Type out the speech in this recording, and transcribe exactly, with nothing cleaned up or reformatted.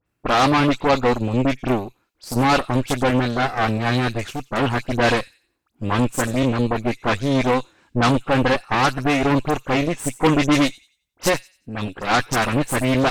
ಪ್ರಾಮಾಣಿಕವಾಗಿ ಅವ್ರು ಮುಂದಿಟ್ರು ಸುಮಾರು ಅಂಶಗಳನ್ನೆಲ್ಲ ಆ ನ್ಯಾಯಾಧೀಶರು ತಳ್ಳಿ ಹಾಕಿದ್ದಾರೆ. ಮನ್ಸಲ್ಲಿ ನಮ್ ಬಗ್ಗೆ ಕಹಿ ಇರೋ, ನಮ್ ಕಂಡ್ರೆ ಆಗದೆ ಇರೋಂಥವ್ರ ಕೈಲಿ ಸಿಕ್ಕೊಂಡಿದೀವಿ. ಛೆ, ನಮ್ ಗ್ರಾಚಾರನೇ ಸರಿ ಇಲ್ಲ.